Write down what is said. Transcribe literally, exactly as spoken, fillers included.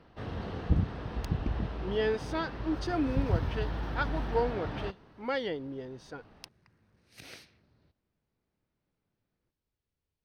Mmiɛnsa nkyɛmu nwɔtwe ahodoɔ nwɔtwe ma yɛn mmiɛnsa.